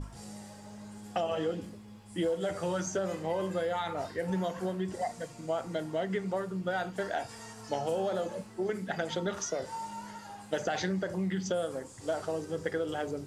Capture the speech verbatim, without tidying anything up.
اه يقول يقول لك هو السبب، هو اللي ضيعنا يا ابني. ما هو مية واحد، ما المهاجم برضه مضيع الفرقه. ما هو لو جاب جون احنا مش هنخسر، بس عشان انت جون جه بسببك. لا خلاص بقى انت كده اللي هزمت.